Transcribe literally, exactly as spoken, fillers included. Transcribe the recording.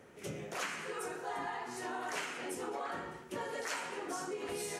Two reflections into one, cause it's like you want me.